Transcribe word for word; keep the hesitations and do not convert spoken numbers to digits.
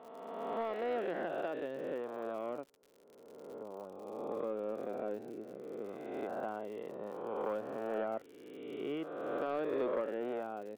corría de